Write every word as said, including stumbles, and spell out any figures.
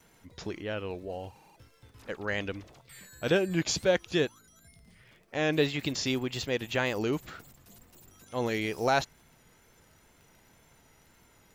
completely out of the wall at random. I didn't expect it. And as you can see, we just made a giant loop. Only last